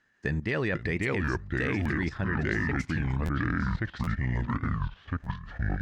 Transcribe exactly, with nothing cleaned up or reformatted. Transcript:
Then daily updates daily is update day three hundred sixteen.